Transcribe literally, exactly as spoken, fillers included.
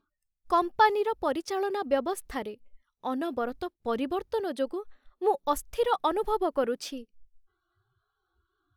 କମ୍ପାନୀର ପରିଚାଳନା ବ୍ୟବସ୍ଥାରେ ଅନବରତ ପରିବର୍ତ୍ତନ ଯୋଗୁଁ ମୁଁ ଅସ୍ଥିର ଅନୁଭବ କରୁଛି।